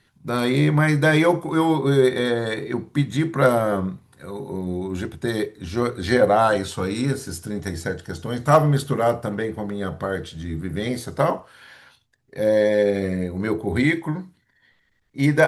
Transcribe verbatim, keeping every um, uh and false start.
Daí, mas daí eu, eu, é, eu pedi para o G P T jo- gerar isso aí, esses trinta e sete questões. Estava misturado também com a minha parte de vivência e tal, é, o meu currículo.